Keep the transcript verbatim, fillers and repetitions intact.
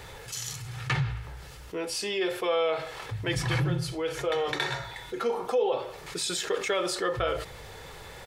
Let's see if uh, it makes a difference with um, the Coca-Cola. Let's just try the scrub pad.